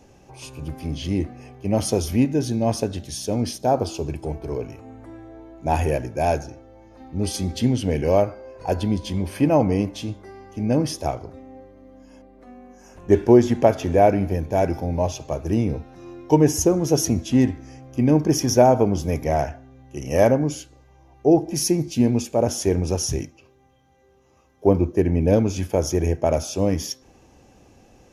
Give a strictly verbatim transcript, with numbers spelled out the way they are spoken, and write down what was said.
de fingir que nossas vidas e nossa adicção estava sob controle. Na realidade, nos sentimos melhor, admitimos finalmente que não estavam. Depois de partilhar o inventário com o nosso padrinho, começamos a sentir que não precisávamos negar quem éramos ou o que sentíamos para sermos aceitos. Quando terminamos de fazer reparações